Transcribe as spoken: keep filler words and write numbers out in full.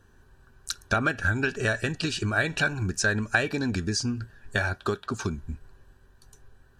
Damit handelt er endlich im Einklang mit seinem eigenen Gewissen, er hat Gott gefunden.